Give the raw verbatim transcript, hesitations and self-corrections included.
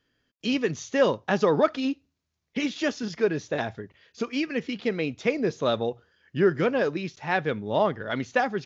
even still, as a rookie, he's just as good as Stafford. So even if he can maintain this level, you're going to at least have him longer. I mean, Stafford's